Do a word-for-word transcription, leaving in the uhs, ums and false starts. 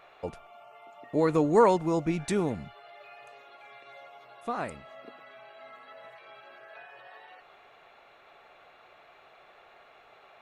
or the world will be doomed. Fine.